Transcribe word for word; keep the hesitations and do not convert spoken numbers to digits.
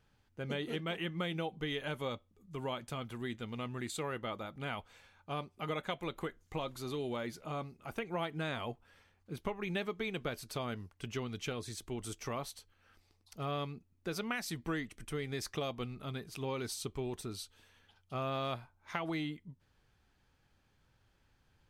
They may it may it may not be ever the right time to read them, and I'm really sorry about that. Now, um, I've got a couple of quick plugs as always. Um, I think right now there's probably never been a better time to join the Chelsea Supporters Trust. Um, there's a massive breach between this club and, and its loyalist supporters. Uh, how we